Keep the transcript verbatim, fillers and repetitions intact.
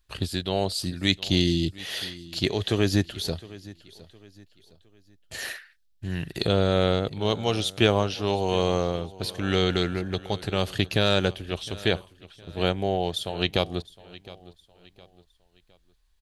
Président, c'est lui qui, qui autorisait tout ça. Hmm. Euh, moi, moi j'espère un jour, euh, parce que le, le, le le continent africain, elle a toujours souffert. Vraiment, si on regarde le...